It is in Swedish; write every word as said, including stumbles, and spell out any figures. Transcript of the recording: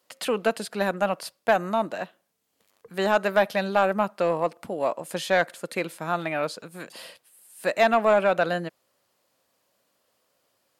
trodde att det skulle hända något spännande. Vi hade verkligen larmat och hållit på och försökt få till förhandlingar. För en av våra röda linjer